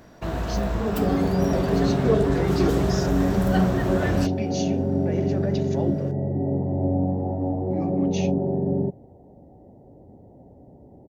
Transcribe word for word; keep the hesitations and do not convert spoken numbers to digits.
A gente pediu pra ele jogar de volta.